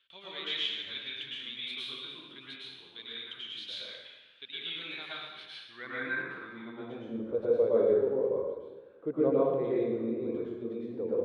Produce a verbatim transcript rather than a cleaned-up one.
Toleration had hitherto been so little the principle of their Christian sect, that even the Catholics, the remnant of the religion professed by their forefathers, could not obtain from the English the least